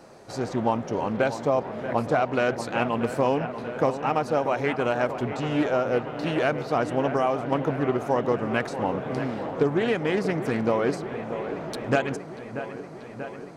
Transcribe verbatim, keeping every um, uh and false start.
As you want to, on desktop, on tablets, and on the phone. Because I myself, I hate that I have to de, uh, de-emphasize one browser, one computer before I go to the next one. The really amazing thing, though, is that in